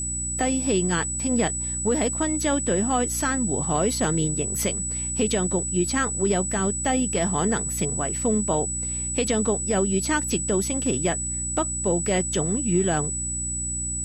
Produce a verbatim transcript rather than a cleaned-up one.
低氣壓聽日會喺昆州對開珊瑚海上面形成，氣象局預測會有較低嘅可能成為風暴。氣象局又預測直到星期日北部嘅總雨量